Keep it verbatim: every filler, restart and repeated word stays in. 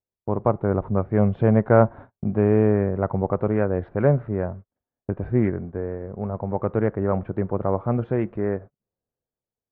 por parte de la Fundación Séneca de la convocatoria de excelencia, es decir, de una convocatoria que lleva mucho tiempo trabajándose y que